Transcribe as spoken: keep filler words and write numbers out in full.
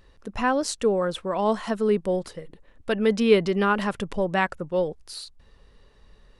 The palace doors were all heavily bolted, but Medea did not have to pull back the bolts.